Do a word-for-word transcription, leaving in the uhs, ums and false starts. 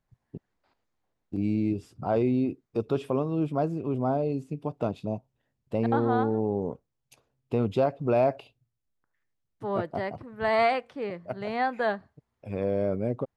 Isso. Aí eu tô te falando os mais, os mais importantes, né? Tem Aham. o, tem o Jack Black, Pô, Jack Black, lenda. é, né?